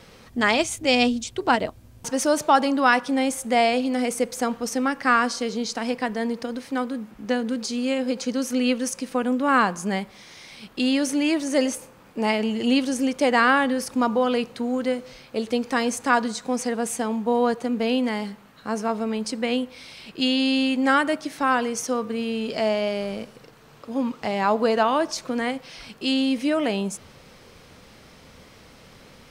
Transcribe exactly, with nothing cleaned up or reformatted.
na S D R de Tubarão. As pessoas podem doar aqui na S D R, na recepção, possui uma caixa, a gente está arrecadando e todo final do, do, do dia eu retiro os livros que foram doados, né? E os livros, eles, né, livros literários com uma boa leitura, ele tem que estar em estado de conservação boa também, né? Razoavelmente bem, e nada que fale sobre é, é, algo erótico, né? E violência.